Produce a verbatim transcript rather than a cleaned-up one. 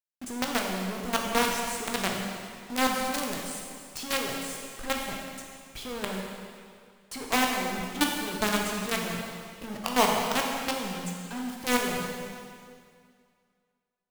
It's mine without most living, now flawless, tearless, perfect, pure, to all with equal bounty given, in all unfeigned, unfailing.